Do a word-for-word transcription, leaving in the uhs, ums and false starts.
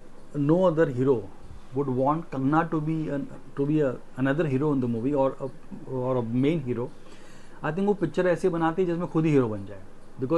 no other hero would want Kangana to be an, to be a, another hero in the movie or a, or a main hero. I think वो picture ऐसे बनाती है जिसमें खुद ही hero बन जाए.